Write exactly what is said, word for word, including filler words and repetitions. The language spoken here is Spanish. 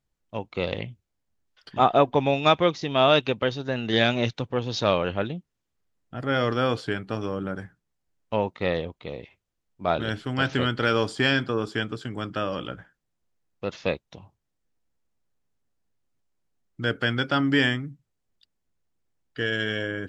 Ok. Ah, ah, como un aproximado de qué precio tendrían estos procesadores, ¿vale? Alrededor de doscientos dólares. Ok, ok. Vale, Es un estimado entre perfecto, doscientos doscientos cincuenta dólares. perfecto. Depende también que